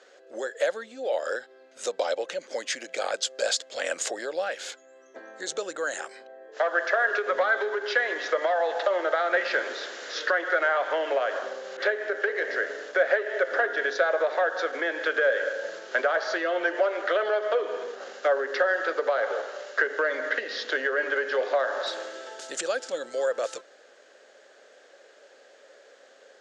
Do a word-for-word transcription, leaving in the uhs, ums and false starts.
Wherever you are, the Bible can point you to God's best plan for your life. Here's Billy Graham. A return to the Bible would change the moral tone of our nations, strengthen our home life, take the bigotry, the hate, the prejudice out of the hearts of men today. And I see only one glimmer of hope. A return to the Bible could bring peace to your individual hearts. If you'd like to learn more about the